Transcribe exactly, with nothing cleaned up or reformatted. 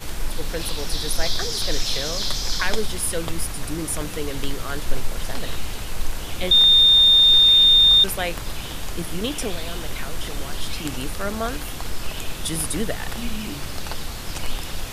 principle to just like, I'm just gonna chill. I was just so used to doing something and being on twenty-four seven. And it was like, if you need to lay on the couch and watch T V for a month, just do that.